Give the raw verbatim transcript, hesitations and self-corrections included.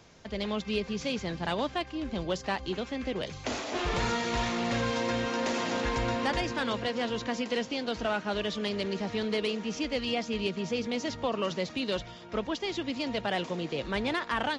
Tenemos dieciséis en Zaragoza, quince en Huesca y doce en Teruel. Tata Hispano ofrece a sus casi trescientos trabajadores una indemnización de veintisiete días y dieciséis meses por los despidos. Propuesta insuficiente para el comité. Mañana arranca